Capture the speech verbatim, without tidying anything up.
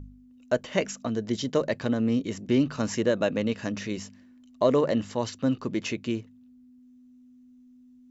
A tax on the digital economy is being considered by many countries, although enforcement could be tricky.